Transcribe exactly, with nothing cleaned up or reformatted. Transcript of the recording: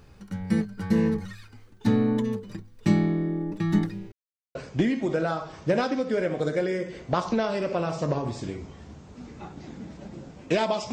දිවි පුදලා ජනාධිපතිවරයා මොකද කළේ? බස්නාහිර පළාත් සභාව විසිරෙව්වා. එයා බස්